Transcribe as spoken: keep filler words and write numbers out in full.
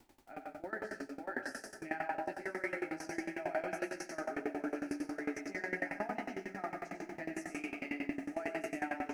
Of course, of course. Now, if you're a regular listener, you know I always like to start with origin stories. Taryn, how did you come to Penn State and what is now